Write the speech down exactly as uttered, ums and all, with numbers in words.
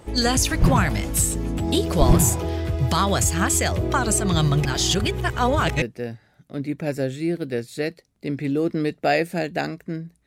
Less requirements equals bawas hassle para sa mga mangnasugit na awag. Und die Passagiere des Jet dem Piloten mit Beifall dankten,